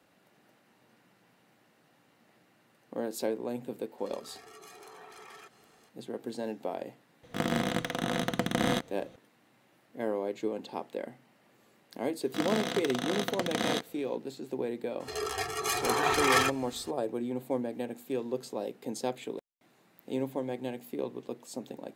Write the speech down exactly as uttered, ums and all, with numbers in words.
or sorry, the length of the coils is represented by that arrow I drew on top there. Alright, so if you want to create a uniform magnetic field, this is the way to go. So I'll just show you on one more slide what a uniform magnetic field looks like conceptually. A uniform magnetic field would look something like